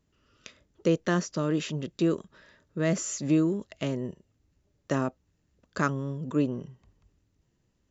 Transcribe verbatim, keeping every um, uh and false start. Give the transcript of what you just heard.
Data Storage Institute West View and Da Kang Green